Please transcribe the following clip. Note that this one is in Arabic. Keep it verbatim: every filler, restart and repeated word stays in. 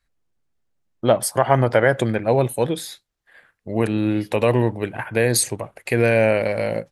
لا بصراحة أنا تابعته من الأول خالص، والتدرج بالأحداث، وبعد كده